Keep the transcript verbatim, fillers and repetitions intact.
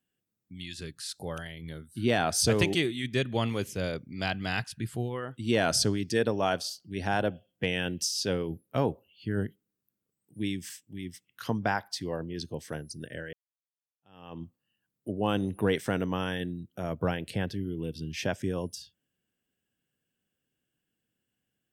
music scoring of yeah so I think you you did one with uh, Mad Max before. Yeah, so we did a live we had a band. So oh here we've we've come back to our musical friends in the area. Um one great friend of mine, uh Brian Cantor, who lives in Sheffield.